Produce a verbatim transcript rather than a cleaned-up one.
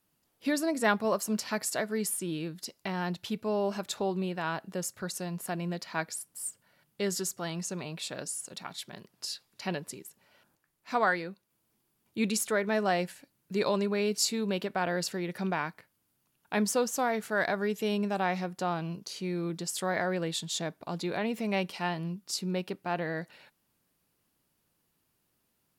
Here's an example of some text I've received, and people have told me that this person sending the texts is displaying some anxious attachment tendencies. How are you? You destroyed my life. The only way to make it better is for you to come back. I'm so sorry for everything that I have done to destroy our relationship. I'll do anything I can to make it better.